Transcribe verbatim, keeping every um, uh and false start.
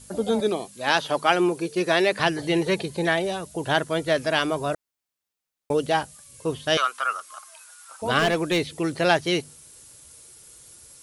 सकाल मु किसी खाने खाद्य जिनस किसी ना कुठार पंचायत आम घर मौजा खूब सही अंतर्गत गाँव में गोटे स्कूल था से